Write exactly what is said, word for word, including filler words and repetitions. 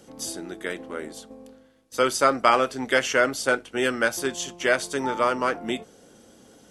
in the gateways. So Sanballat and Geshem sent me a message suggesting that I might meet